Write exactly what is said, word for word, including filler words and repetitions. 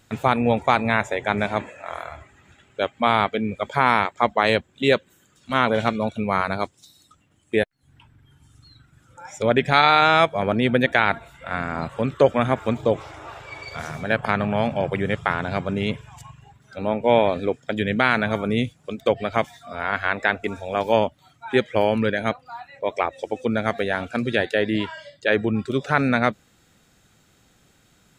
ฟาดงวงฟาดงาใส่กันนะครับอ่าแบบว่าเป็นกับผ้าผ้าใบแบบเรียบมากเลยนะครับน้องธันวานะครับเปลี่ยนสวัสดีครับวันนี้บรรยากาศอ่าฝนตกนะครับฝนตกอ่าไม่ได้พาน้องๆออกไปอยู่ในป่านะครับวันนี้น้องๆก็หลบกันอยู่ในบ้านนะครับวันนี้ฝนตกนะครับอาหารการกินของเราก็เรียบพร้อมเลยนะครับก็กราบขอบพระคุณนะครับไปยังท่านผู้ใหญ่ใจดีใจบุญทุกๆท่านนะครับ